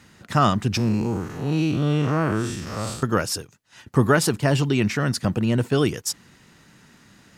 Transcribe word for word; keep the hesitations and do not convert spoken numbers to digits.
com to join Progressive. Progressive Casualty Insurance Company and Affiliates.